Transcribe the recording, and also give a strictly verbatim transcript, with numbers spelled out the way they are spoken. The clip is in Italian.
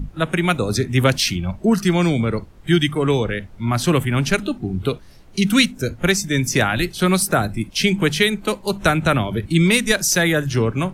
la prima dose di vaccino. Ultimo numero, più di colore, ma solo fino a un certo punto. I tweet presidenziali sono stati cinquecentottantanove, in media sei al giorno,